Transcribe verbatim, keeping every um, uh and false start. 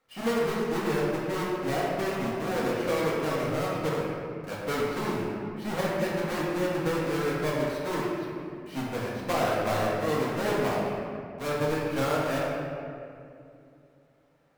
She made this video the first black baby boy that started from the hospital. At thirteen, she had educated individuals in public schools. She's been inspired by her early role model, President John F.